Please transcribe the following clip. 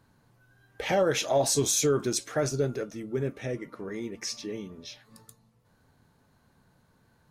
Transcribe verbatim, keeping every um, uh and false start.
Parrish also served as president of the Winnipeg Grain Exchange.